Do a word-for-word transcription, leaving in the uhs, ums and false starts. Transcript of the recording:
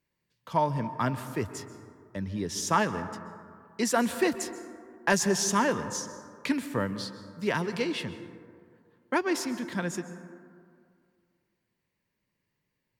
call him unfit, and he is silent, is unfit, as his silence confirms the allegation. Rabbis seem to kind of say,